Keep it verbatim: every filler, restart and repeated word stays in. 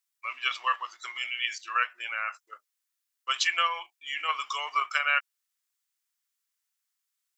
Let me just work with the communities directly in Africa. But you know, you know the goal of the Pan